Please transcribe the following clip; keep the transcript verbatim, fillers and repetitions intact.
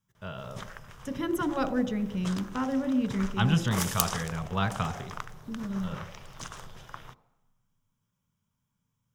Uh, Depends on what we're drinking. Father, what are you drinking? I'm just drinking coffee right now, black coffee. Mm. Uh,